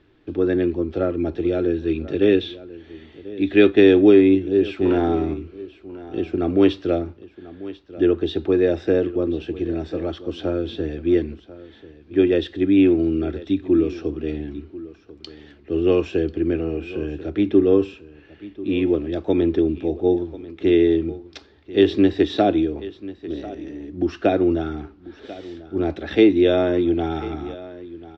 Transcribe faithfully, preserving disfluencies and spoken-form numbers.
se pueden encontrar materiales de interés, y creo que Wei es una, es una muestra de lo que se puede hacer cuando se quieren hacer las cosas eh, bien. Yo ya escribí un artículo sobre los dos eh, primeros eh, capítulos, y bueno, ya comenté un poco que es necesario eh, buscar una, una tragedia y una